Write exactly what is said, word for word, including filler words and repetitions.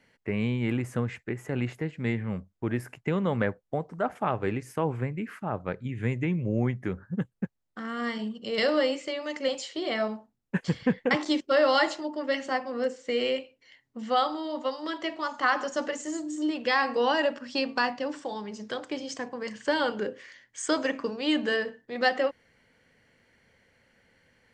Tem, eles são especialistas mesmo. Por isso que tem o nome, é o Ponto da Fava. Eles só vendem fava e vendem muito. Ai, eu aí seria uma cliente fiel. Aqui foi ótimo conversar com você. Vamos, vamos manter contato. Eu só preciso desligar agora porque bateu fome. De tanto que a gente está conversando sobre comida, me bateu